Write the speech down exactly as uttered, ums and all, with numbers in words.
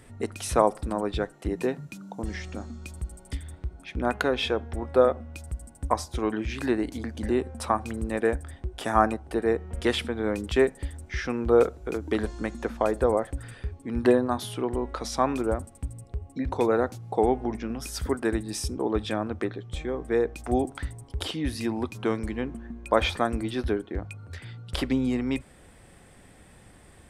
etkisi altına alacak diye de konuştu. Şimdi arkadaşlar burada astrolojiyle de ilgili tahminlere, kehanetlere geçmeden önce şunu da belirtmekte fayda var. Ünlülerin astroloğu Cassandra ilk olarak Kova burcunun sıfır derecesinde olacağını belirtiyor ve bu iki yüz yıllık döngünün başlangıcıdır diyor. iki bin yirmi